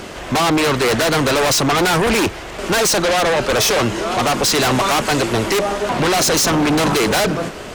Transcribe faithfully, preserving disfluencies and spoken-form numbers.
Mga mayor de edad ang dalawa sa mga nahuli na isagawa raw operasyon matapos silang makatanggap ng tip mula sa isang minor de edad